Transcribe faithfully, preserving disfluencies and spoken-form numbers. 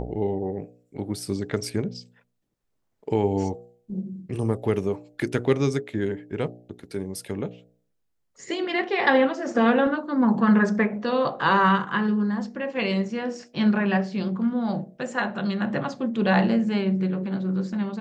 o, o gustos de canciones. O no me acuerdo. ¿Qué- ¿Te acuerdas de qué era lo que teníamos que hablar? Sí, mira que habíamos estado hablando como con respecto a algunas preferencias en relación como, pues a, también a temas culturales de, de lo que nosotros tenemos